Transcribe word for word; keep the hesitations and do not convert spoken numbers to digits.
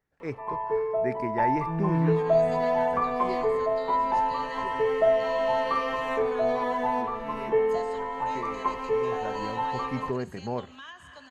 Esto, de que ya hay estudios. Que nos daría un poquito de temor.